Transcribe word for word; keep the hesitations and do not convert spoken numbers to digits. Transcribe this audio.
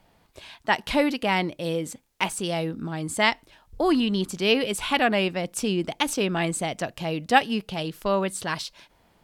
That code again is S E O Mindset. All you need to do is head on over to the S E O mindset dot co dot uk forward slash